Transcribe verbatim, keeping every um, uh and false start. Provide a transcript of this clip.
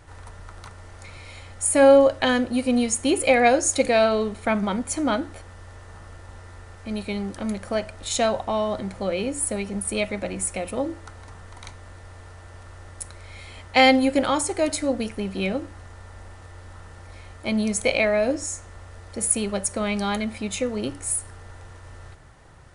So um, you can use these arrows to go from month to month. And you can, I'm going to click show all employees so we can see everybody's schedule. And you can also go to a weekly view and use the arrows to see what's going on in future weeks.